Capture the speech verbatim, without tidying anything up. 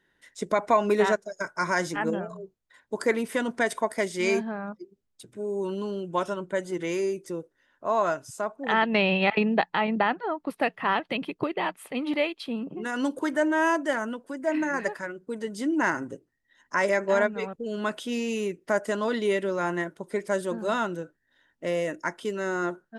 Tipo, a palmilha já Tá. tá a- Ah, não. rasgando, porque ele enfia no pé de qualquer jeito, Aham. tipo, não bota no pé direito. Ó, só por. Ah, nem. Ainda, ainda não. Custa caro. Tem que cuidar sem direitinho. Não, não cuida nada, não cuida nada, cara, não cuida de nada. Aí Ah, agora veio não. com uma que tá tendo olheiro lá, né? Porque ele tá Ah, jogando é, aqui na,